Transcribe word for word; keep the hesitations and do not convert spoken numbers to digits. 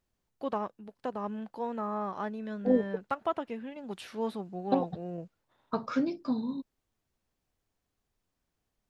먹고 나, 먹다 남거나 어, 아니면은 땅바닥에 흘린 거 주워서 어, 먹으라고. 아, 그니까.